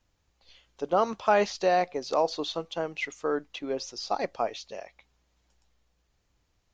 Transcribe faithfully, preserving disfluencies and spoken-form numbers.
The NumPy stack is also sometimes referred to as the SciPy stack.